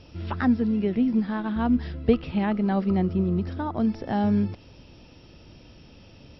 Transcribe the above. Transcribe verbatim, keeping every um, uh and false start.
wahnsinnige Riesenhaare haben. Big Hair, genau wie Nandini Mitra. Und ähm,